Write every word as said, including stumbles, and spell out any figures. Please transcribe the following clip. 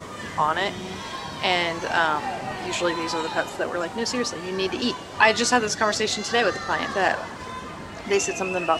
on it. And um, usually these are the pets that were like, no, seriously, you need to eat. I just had this conversation today with a client that they said something about